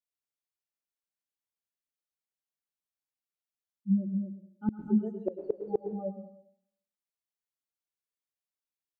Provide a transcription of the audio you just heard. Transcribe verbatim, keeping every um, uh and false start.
Mmh mh. Ah, c'est vrai, tu as totalement raison.